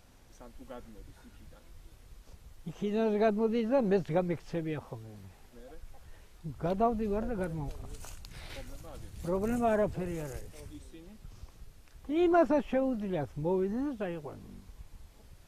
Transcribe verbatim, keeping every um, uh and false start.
სამ თუ გადმოდის იქიდან. იქიდან გადმოდის და მეც გამიქცევია ხოლმე. გადავდივარ და გადმოვყავ. პრობლემა არაფერი არ არის. ისინი იმასაც შეუძლიათ მოვიდნენ და წაიყვნენ.